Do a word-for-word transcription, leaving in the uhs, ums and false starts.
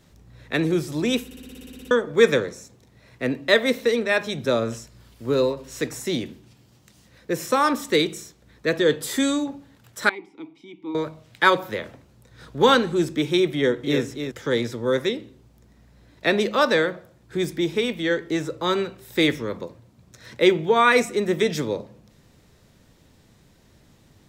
and whose leaf withers, and everything that he does will succeed. The psalm states that there are two types of people out there. One whose behavior is, is praiseworthy, and the other whose behavior is unfavorable. A wise individual